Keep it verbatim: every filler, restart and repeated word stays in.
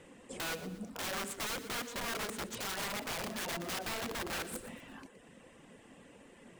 I was very fortunate as a child. I had a mother who was